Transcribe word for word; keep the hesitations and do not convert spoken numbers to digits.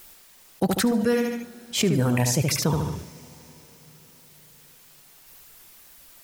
Oktober tjugohundrasexton.